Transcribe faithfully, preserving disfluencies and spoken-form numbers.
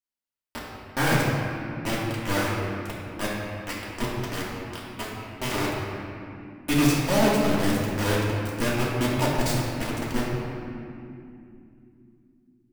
It is all